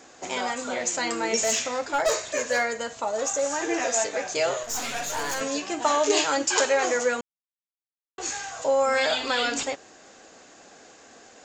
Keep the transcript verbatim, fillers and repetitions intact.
And I'm here signing my Benchwarmer card. These are the Father's Day ones. They're super cute. Um, you can follow me on Twitter under Real or my website.